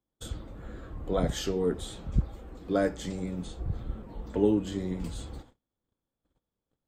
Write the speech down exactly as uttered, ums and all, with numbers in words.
black shorts, black jeans, blue jeans,